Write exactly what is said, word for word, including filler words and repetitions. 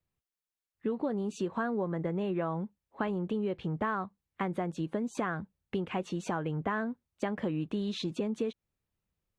如果您喜欢我们的内容，欢迎订阅频道，按赞及分享，并开启小铃铛，将可于第一时间接